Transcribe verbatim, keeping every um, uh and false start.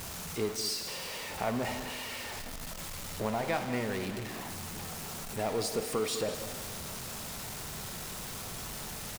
It's, I'm, when I got married, that was the first step.